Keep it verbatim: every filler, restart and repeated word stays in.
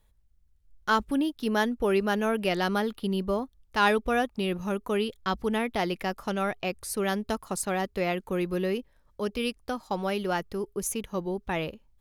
আপুনি কিমান পৰিমাণৰ গেলামাল কিনিব তাৰ ওপৰত নিৰ্ভৰ কৰি আপোনাৰ তালিকাখনৰ এক চূড়ান্ত খচৰা তৈয়াৰ কৰিবলৈ অতিৰিক্ত সময় লোৱাটো উচিত হ'বও পাৰে।